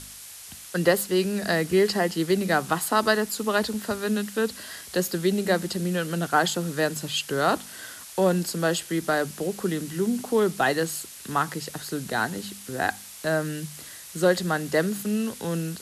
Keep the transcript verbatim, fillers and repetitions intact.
Und deswegen äh, gilt halt, je weniger Wasser bei der Zubereitung verwendet wird, desto weniger Vitamine und Mineralstoffe werden zerstört. Und zum Beispiel bei Brokkoli und Blumenkohl, beides mag ich absolut gar nicht, ähm, sollte man dämpfen und